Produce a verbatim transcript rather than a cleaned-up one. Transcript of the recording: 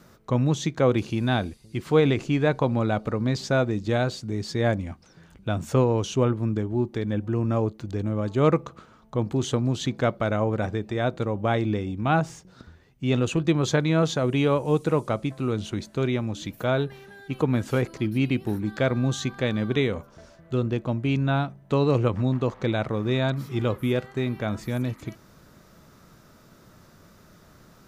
con música original y fue elegida como la promesa de jazz de ese año. Lanzó su álbum debut en el Blue Note de Nueva York, compuso música para obras de teatro, baile y más, y en los últimos años abrió otro capítulo en su historia musical y comenzó a escribir y publicar música en hebreo, donde combina todos los mundos que la rodean y los vierte en canciones que